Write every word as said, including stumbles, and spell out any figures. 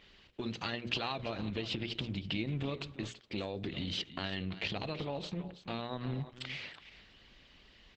uns allen klar war, in welche Richtung die gehen wird, ist, glaube ich, allen klar da draußen. Ähm,